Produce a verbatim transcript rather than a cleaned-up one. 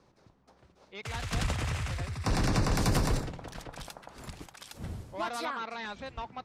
एक लास्ट है। ओवर वाला मार रहा है यहाँ से, नॉक मत